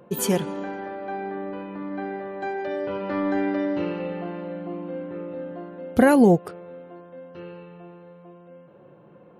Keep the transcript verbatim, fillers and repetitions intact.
Ветер. Пролог.